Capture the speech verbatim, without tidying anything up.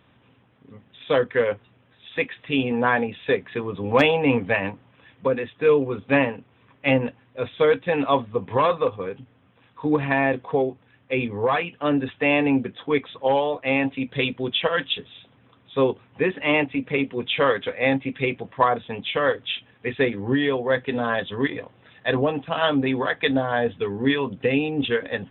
circa sixteen ninety-six. It was waning then, but it still was then. And a certain of the brotherhood who had, quote, a right understanding betwixt all anti-papal churches. So this anti-papal church or anti-papal Protestant church, they say real recognize real. At one time, they recognized the real danger and